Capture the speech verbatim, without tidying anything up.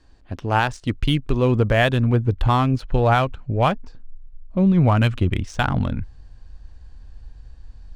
At last you peep below the bed, and with the tongs pull out, what? Only one of Gibbey's salmon.